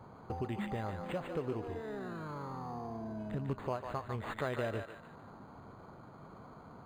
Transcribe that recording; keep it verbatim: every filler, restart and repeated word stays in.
the footage down just a little bit. It looks like something straight out of